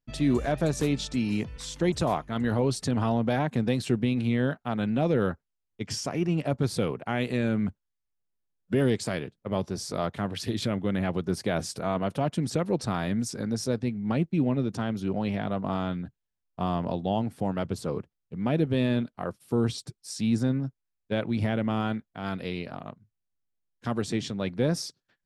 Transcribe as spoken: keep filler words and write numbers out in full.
To F S H D Straight Talk. I'm your host, Tim Hollenbach, and thanks for being here on another exciting episode. I am very excited about this uh, conversation I'm going to have with this guest. Um, I've talked to him several times, and this, I think, might be one of the times we only had him on um, a long-form episode. It might have been our first season that we had him on on a um, conversation like this.